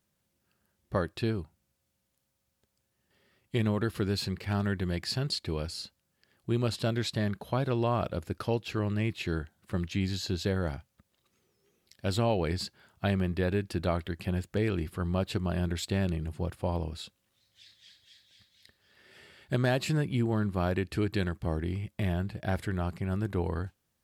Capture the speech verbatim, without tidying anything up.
Part two. In order for this encounter to make sense to us, we must understand quite a lot of the cultural nature from Jesus' era. As always, I am indebted to Doctor Kenneth Bailey for much of my understanding of what follows. Imagine that you were invited to a dinner party and, after knocking on the door,